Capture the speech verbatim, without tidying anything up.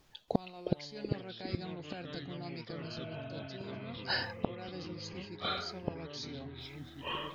Quan l'elecció no recaiga en l'oferta econòmica més avantatjosa, haurà de justificar-se l'elecció.